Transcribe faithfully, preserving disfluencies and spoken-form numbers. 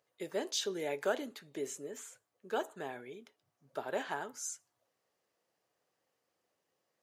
Eventually I got into business, got married, bought a house.